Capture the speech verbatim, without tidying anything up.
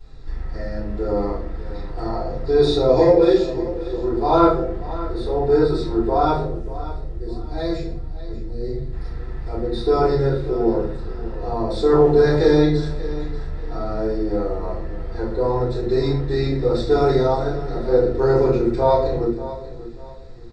And uh, uh, this uh, whole issue of revival, this whole business of revival, is a passion for me. I've been studying it for uh, several decades. I uh, have gone into deep, deep uh, study on it. I've had the privilege of talking with